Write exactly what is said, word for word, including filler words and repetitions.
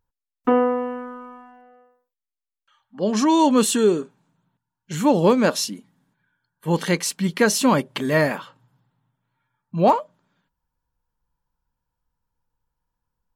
Bonjour, monsieur. Je vous remercie. Votre explication est claire. Moi,